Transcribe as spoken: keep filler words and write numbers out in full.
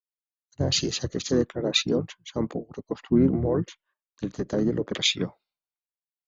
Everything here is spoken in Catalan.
Gràcies a aquestes declaracions s'han pogut reconstruir molts dels detalls de l'operació.